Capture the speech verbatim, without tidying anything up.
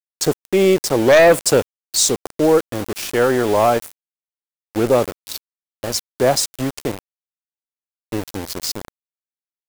to feed, to love, to support, and to share your life with others as best you can in Jesus' name.